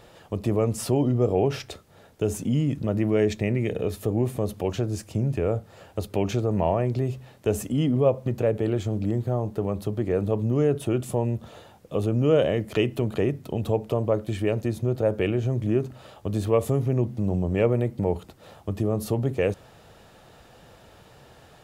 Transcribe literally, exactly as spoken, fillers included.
Und die waren so überrascht, dass ich, man, die war ja ständig verrufen als botschaftes Kind, ja, als botschafter Mau eigentlich, dass ich überhaupt mit drei Bällen jonglieren kann, und die waren so begeistert. Ich habe nur erzählt von, also nur geredet und geredet und habe dann praktisch währenddessen nur drei Bälle jongliert, und das war eine fünf Minuten Nummer, mehr habe ich nicht gemacht. Und die waren so begeistert.